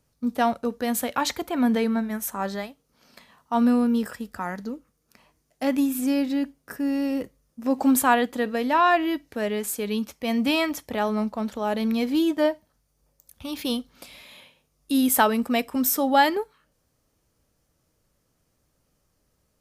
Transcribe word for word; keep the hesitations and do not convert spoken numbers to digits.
Então eu pensei, acho que até mandei uma mensagem ao meu amigo Ricardo a dizer que vou começar a trabalhar para ser independente, para ele não controlar a minha vida, enfim. E sabem como é que começou o ano?